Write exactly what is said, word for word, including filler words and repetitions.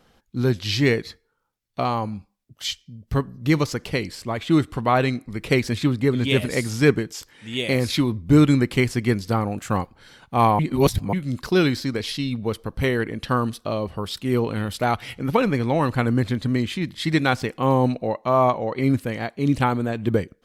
legit um, give us a case. Like she was providing the case and she was giving us yes. different exhibits yes. and she was building the case against Donald Trump. Um, it was, you can clearly see that she was prepared in terms of her skill and her style. And the funny thing is, Lauren kind of mentioned to me, she she did not say um or uh or anything at any time in that debate.